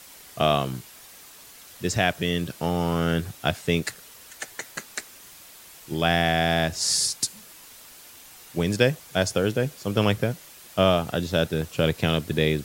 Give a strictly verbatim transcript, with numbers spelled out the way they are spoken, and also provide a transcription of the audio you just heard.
Um, this happened on, I think, last Wednesday, last Thursday, something like that. Uh, I just had to try to count up the days